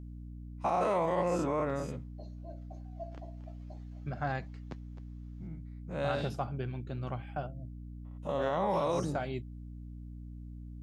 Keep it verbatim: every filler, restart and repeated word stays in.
معاك معاك يا صاحبي، ممكن نروح بورسعيد.